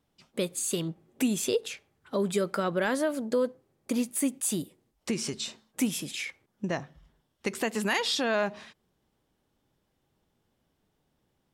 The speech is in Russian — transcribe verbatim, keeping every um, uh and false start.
пять-семь тысяч, а у дилкообразов до тридцати. Тысяч. Тысяч. Да. Ты, кстати, знаешь...